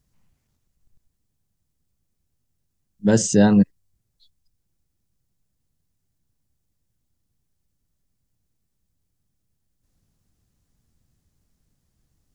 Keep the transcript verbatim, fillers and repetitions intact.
بس يعني